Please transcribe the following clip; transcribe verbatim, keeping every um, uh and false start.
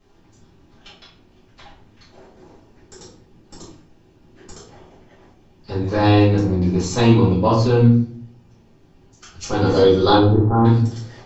And then I'm going to do the same on the bottom. Try not to overlap this time.